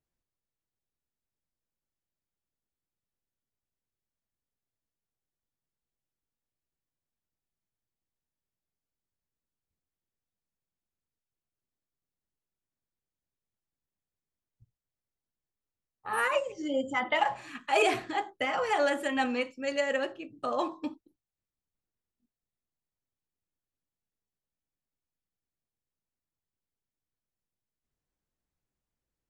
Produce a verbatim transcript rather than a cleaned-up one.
Ai, gente, até, aí, até o relacionamento melhorou, que bom.